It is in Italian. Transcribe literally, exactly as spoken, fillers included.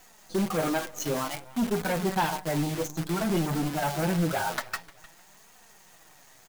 Chiunque ha un'azione in cui prende parte all'investitura del nuovo imperatore Mughal.